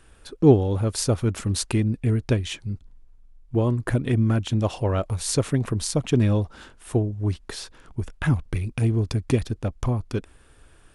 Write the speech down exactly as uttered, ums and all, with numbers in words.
All have suffered from skin irritation. One can imagine the horror of suffering from such an ill for weeks without being able to get at the part that